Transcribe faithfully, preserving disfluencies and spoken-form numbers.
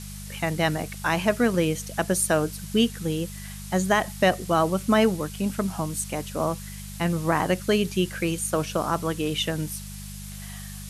pandemic, I have released episodes weekly as that fit well with my working from home schedule and radically decreased social obligations.